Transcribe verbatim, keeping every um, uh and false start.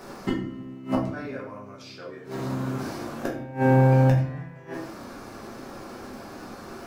That major one I'm going to show you.